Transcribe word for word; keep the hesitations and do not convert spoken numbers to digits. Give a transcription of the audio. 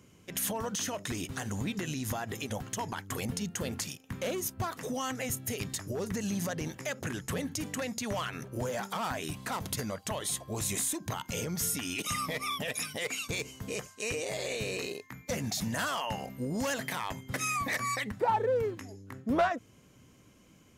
It followed shortly and we delivered in October twenty twenty. Ace Park One Estate was delivered in April twenty twenty-one, where I, Captain Otosh, was your super M C. And now, welcome. Karibu, my